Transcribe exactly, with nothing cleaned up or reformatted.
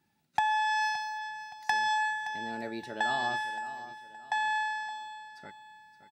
And then whenever you turn it off,